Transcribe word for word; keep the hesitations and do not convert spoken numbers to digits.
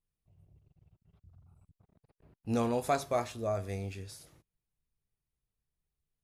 Não, não faz parte do Avengers.